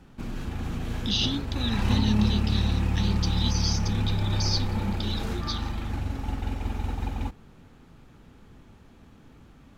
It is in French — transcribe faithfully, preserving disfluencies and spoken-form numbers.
Jean-Paul Vallabrega a été résistant durant la Seconde Guerre mondiale.